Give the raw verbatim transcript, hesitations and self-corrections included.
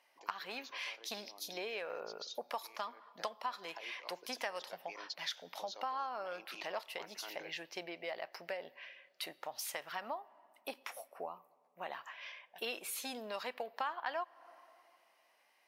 arrive qu'il qu'il est euh, opportun d'en parler. Donc dites à votre enfant, bah, je comprends pas, euh, tout à l'heure tu as dit qu'il fallait jeter bébé à la poubelle, tu le pensais vraiment? Et pourquoi? Voilà. Et s'il ne répond pas, alors